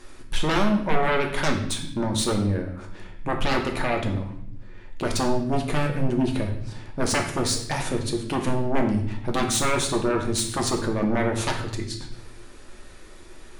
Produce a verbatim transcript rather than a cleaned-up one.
Plan or recount, Monseigneur, replied the Cardinal, getting weaker and weaker, as if this effort of giving money had exhausted all his physical and moral faculties.